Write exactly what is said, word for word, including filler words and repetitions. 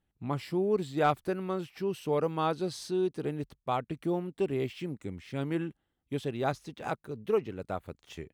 مشہوٗر ضِیافتن منٛز چھُ سورٕ مازَس سۭتۍ رٔنِتھ پاٹٕ کیوٚم تہٕ ریشم کیوٚم شٲمِل، یۄس رِیاستٕچ اکھ دروٚجہِ لطافت چھےٚ۔